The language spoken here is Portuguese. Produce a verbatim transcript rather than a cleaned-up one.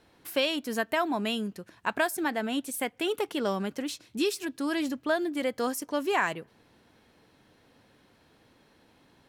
Feitos, até o momento, aproximadamente setenta quilômetros de estruturas do Plano Diretor Cicloviário.